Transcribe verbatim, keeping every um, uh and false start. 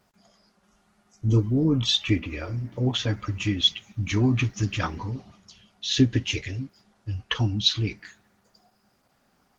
The Ward studio also produced "George of the Jungle", "Super Chicken", and "Tom Slick".